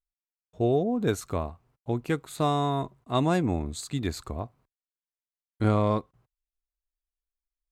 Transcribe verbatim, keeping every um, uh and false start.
ほうですか。お客さん、甘いもん好きですか？いや、